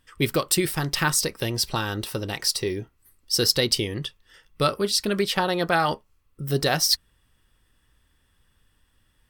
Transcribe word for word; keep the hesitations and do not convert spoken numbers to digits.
We've got two fantastic things planned for the next two, so stay tuned. But we're just going to be chatting about the desk.